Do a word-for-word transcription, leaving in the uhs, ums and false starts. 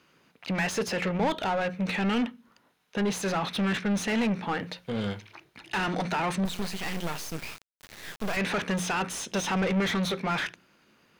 die meiste Zeit remote arbeiten können, dann ist das auch zum Beispiel ein Selling Point. Mhm. Ähm, und darauf muss man sich einlassen. Und einfach den Satz, das haben wir immer schon so gemacht,